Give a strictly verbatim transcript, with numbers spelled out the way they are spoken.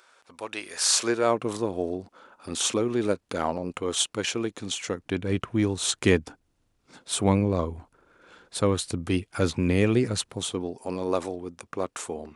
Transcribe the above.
The body is slid out of the hole and slowly let down onto a specially constructed eight-wheel skid, swung low, so as to be as nearly as possible on a level with the platform.